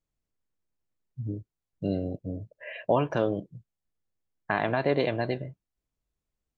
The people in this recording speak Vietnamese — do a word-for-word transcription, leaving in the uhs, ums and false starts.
Ừ. Ừ. Ừ. Ủa thường, à em nói tiếp đi, em nói tiếp đi.